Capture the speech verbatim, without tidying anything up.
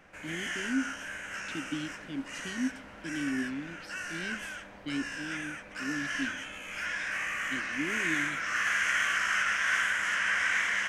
able to be content in our lives as they are right now. As your life